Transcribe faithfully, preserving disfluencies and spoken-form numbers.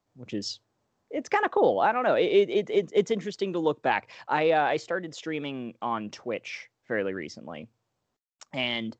which is it's kind of cool. I don't know. It it it it's interesting to look back. I uh, I started streaming on Twitch fairly recently, and